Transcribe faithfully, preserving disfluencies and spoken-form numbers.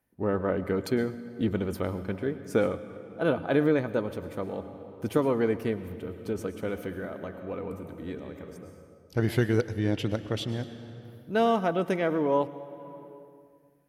wherever I go to, even if it's my home country. So I don't know, I didn't really have that much of a trouble. The trouble really came from just like trying to figure out like what I wanted to be and all that kind of stuff. Have you figured that, have you answered that question yet? No, I don't think I ever will.